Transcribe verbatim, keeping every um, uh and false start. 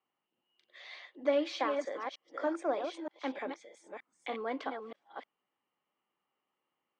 They shouted consolation and promises, and went off.